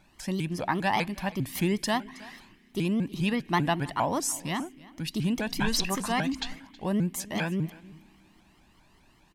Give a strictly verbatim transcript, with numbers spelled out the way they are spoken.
sein Leben so angeeignet hat, den Filter, den hebelt man damit aus, ja, durch die Hintertür sozusagen. Und ähm,